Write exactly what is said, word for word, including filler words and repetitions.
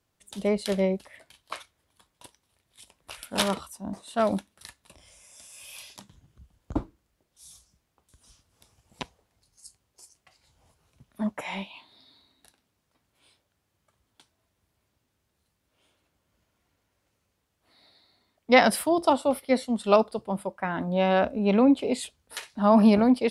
deze week verwachten. Zo. Oké. Okay. Ja, het voelt alsof je soms loopt op een vulkaan. Je, je lontje is, oh, je lontje